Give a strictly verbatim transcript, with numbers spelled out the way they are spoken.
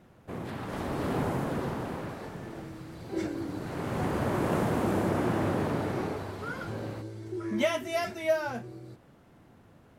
Yes, the empty. Uh...